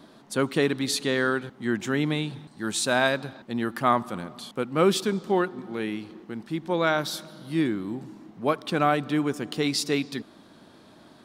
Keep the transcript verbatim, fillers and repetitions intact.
It's okay to be scared, you're dreamy, you're sad, and you're confident. But most importantly, when people ask you, what can I do with a K-State degree?